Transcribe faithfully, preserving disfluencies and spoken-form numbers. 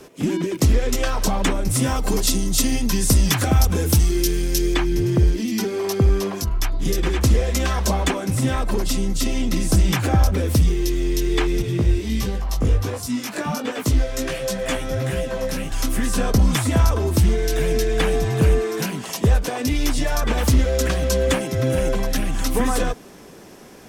Ye be pieni akwa banti ako chinchin disi ka be fie. Ye be pieni akwa banti ako chinchin disi ka be fie. Ye be si ka be fie. Frise busia o fie. Ye penija be fie.